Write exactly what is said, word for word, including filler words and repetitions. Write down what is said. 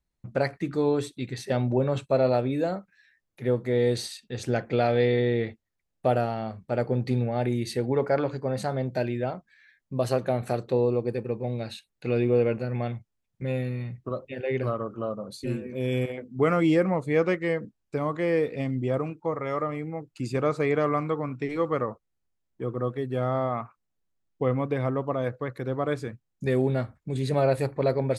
prácticos y que sean buenos para la vida, creo que es, es la clave para, para continuar. Y seguro, Carlos, que con esa mentalidad vas a alcanzar todo lo que te propongas. Te lo digo de verdad, hermano. Me, Cla- me alegra. Claro, claro, Me sí. alegra. Eh, bueno, Guillermo, fíjate que tengo que enviar un correo ahora mismo. Quisiera seguir hablando contigo, pero yo creo que ya podemos dejarlo para después. ¿Qué te parece? De una. Muchísimas gracias por la conversación.